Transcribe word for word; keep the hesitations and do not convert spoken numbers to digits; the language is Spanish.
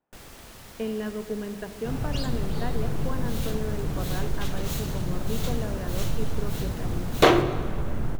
En la documentación parlamentaria, Juan Antonio del Corral aparece como rico labrador y propietario.